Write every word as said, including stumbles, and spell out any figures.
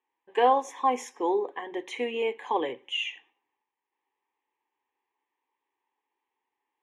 a girls' high school and a two-year college.